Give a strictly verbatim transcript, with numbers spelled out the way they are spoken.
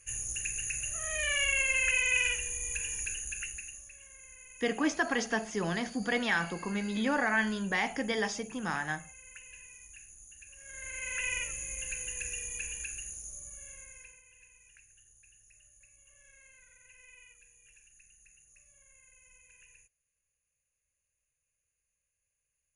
Per questa prestazione fu premiato come miglior running back della settimana.